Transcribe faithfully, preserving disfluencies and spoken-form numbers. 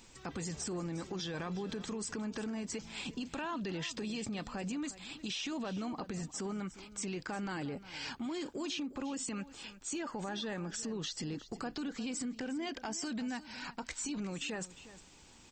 оппозиционными уже работают в русском интернете? И правда ли, что есть необходимость еще в одном оппозиционном телеканале? Мы очень просим тех уважаемых слушателей, у которых есть интернет, особенно активно участвовать